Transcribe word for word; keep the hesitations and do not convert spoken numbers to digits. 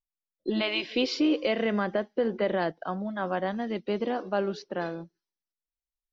L'edifici és rematat pel terrat amb una barana de pedra balustrada.